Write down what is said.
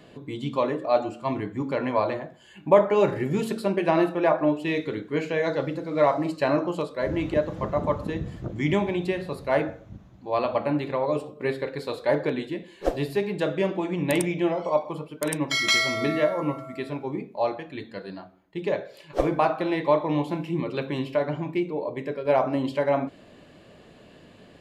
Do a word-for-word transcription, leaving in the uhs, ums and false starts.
PG college, आज उसका हम रिव्यू करने वाले हैं। बट रिव्यू सेक्शन पे जाने से पहले आप लोगों से एक रिक्वेस्ट रहेगा कि अभी तक अगर आपने इस चैनल को सब्सक्राइब नहीं किया तो फटाफट से वीडियो के नीचे सब्सक्राइब वाला बटन दिख रहा होगा, उसको प्रेस करके सब्सक्राइब कर लीजिए, जिससे कि जब भी हम कोई भी नई वीडियो ना तो आपको सबसे पहले नोटिफिकेशन मिल जाए और नोटिफिकेशन को भी ऑल पे क्लिक कर देना, ठीक है। अभी बात कर लें एक और प्रमोशन की, मतलब कि इंस्टाग्राम की। तो अभी तक अगर आपने इंस्टाग्राम